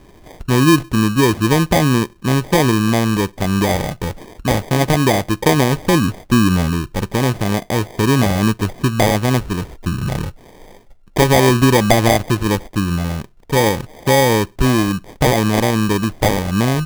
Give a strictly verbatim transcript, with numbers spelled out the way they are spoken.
Negli ultimi dieci vent'anni non solo il mondo è cambiato, ma sono cambiati come esso gli stimoli, perché noi siamo esseri umani che si basano sullo stimolo. Cosa vuol dire basarsi sullo stimolo? Che se tu stai morendo di fame,